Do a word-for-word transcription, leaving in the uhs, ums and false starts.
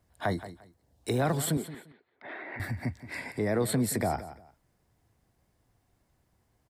はい。エアロスミス。エアロスミスが